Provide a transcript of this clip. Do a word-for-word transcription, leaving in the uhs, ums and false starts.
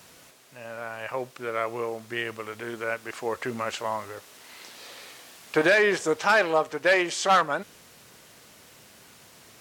And I hope that I will be able to do that before too much longer. Today's, the title of today's sermon